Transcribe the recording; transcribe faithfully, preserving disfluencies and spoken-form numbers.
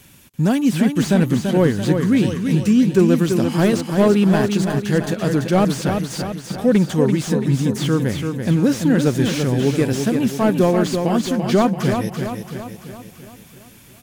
ninety-three percent of employers agree Indeed delivers the highest quality matches compared to other job sites, according to a recent Indeed survey. And listeners of this show will get a seventy-five dollars sponsored job credit.